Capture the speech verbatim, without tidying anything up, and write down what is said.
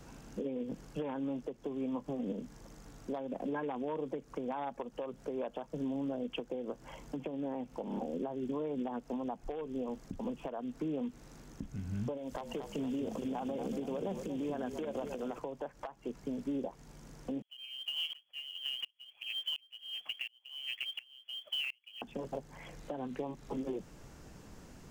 eh, realmente tuvimos un, la, la labor desplegada por todos los pediatras del mundo. Ha hecho que enfermedades como la viruela, como la polio, como el sarampión, uh-huh. fueron casi extinguidas. La viruela extinguida en la tierra, pero las otras casi extinguidas. Sarampión, polio.